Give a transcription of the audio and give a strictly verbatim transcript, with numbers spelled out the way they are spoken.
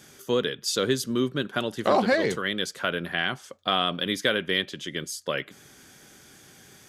footed, so his movement penalty from oh, difficult hey. terrain is cut in half, um, and he's got advantage against like